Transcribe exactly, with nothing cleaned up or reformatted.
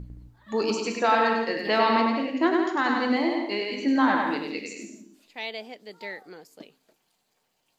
Bu istikrarı devam ettirirken kendine e, izinler vereceksin. Try to hit the dirt mostly.